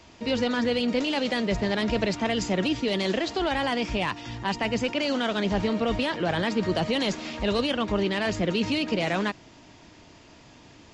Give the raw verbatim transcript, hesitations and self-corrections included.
De más de veinte mil habitantes tendrán que prestar el servicio, en el resto lo hará la D G A. Hasta que se cree una organización propia, lo harán las diputaciones. El gobierno coordinará el servicio y creará una